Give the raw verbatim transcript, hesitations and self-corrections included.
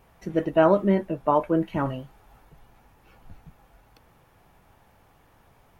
to the development of Baldwin County.